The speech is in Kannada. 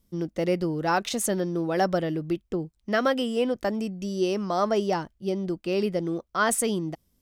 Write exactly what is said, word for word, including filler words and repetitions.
ನ್ನು ತೆರೆದು ರಾಕ್ಷಸನನ್ನು ಒಳಬರಲು ಬಿಟ್ಟು ನಮಗೆ ಏನು ತಂದಿದ್ದೀಯೆ ಮಾವಯ್ಯಾ ಎಂದು ಕೇಳಿದನು ಆಸೆಯಿಂದ